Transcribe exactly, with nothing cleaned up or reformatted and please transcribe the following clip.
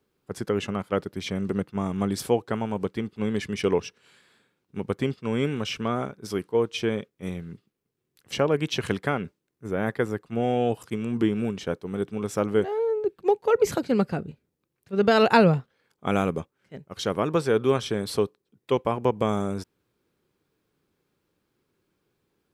מחצית הראשונה החלטתי שאין באמת מה, מה לספור, כמה מבטים פנויים יש משלוש. מבטים פנויים משמע זריקות שאפשר להגיד שחלקן, זה היה כזה כמו חימום באימון, שאת עומדת מול הסל ו... כמו כל משחק של מכבי. אתה מדבר על אלבה. על אלבה. כן. עכשיו, אלבה זה ידוע שטופ ארבע ב...